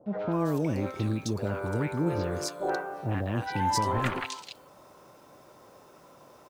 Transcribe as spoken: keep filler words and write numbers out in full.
How far away can eat without great rigor and asking for help?